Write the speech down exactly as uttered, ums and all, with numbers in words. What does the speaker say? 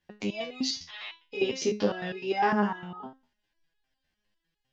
tienes, eh, si todavía